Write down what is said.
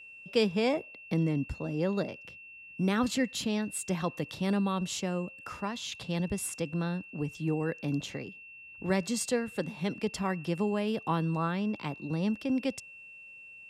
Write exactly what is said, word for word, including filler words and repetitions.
a hit and then play a lick. Now's your chance to help the Canna Mom Show crush cannabis stigma with your entry. Register for the Hemp Guitar giveaway online at lambkin guitar